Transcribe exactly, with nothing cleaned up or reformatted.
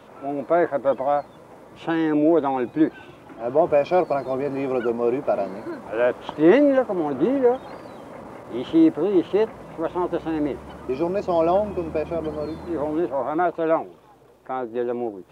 On pêche à peu près cinq mois dans le plus. Un bon pêcheur prend combien de livres de morue par année? La petite ligne, là, comme on dit, là. Ici, est pris, ici, soixante-cinq mille. Les journées sont longues comme pêcheur de morue? Les journées sont vraiment très longues quand il y a de la morue.